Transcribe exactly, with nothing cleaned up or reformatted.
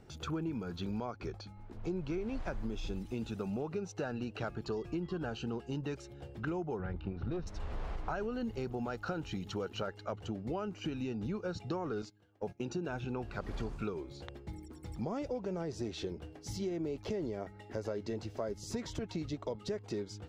to an emerging market. In gaining admission into the Morgan Stanley Capital International Index Global Rankings list, I will enable my country to attract up to one trillion U S dollars of international capital flows. My organization, C M A Kenya, has identified six strategic objectives